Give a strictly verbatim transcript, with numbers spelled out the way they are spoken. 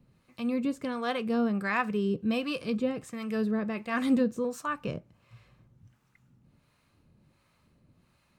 and you're just going to let it go in gravity, maybe it ejects and then goes right back down into its little socket.